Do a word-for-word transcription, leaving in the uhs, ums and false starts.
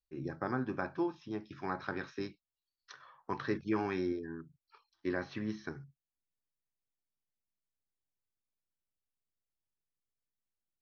Et il y a pas mal de bateaux aussi hein, qui font la traversée entre Évian et, euh, et la Suisse.